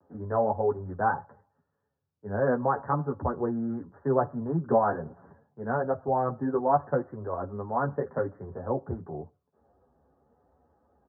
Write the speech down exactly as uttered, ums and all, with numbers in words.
you know are holding you back. You know, it might come to a point where you feel like you need guidance, you know, and that's why I do the life coaching guides and the mindset coaching to help people.